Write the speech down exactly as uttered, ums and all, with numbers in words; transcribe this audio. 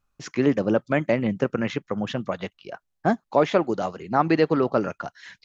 Skill development and entrepreneurship promotion project किया। हाँ, कौशल गोदावरी नाम भी देखो लोकल रखा।